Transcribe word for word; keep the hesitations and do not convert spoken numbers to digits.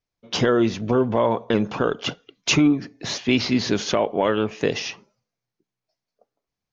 carries burbot and perch, two species of saltwater fish.